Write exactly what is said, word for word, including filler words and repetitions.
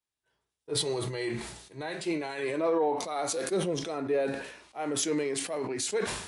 This one was made in nineteen ninety, another old classic. This one's gone dead. I'm assuming it's probably switched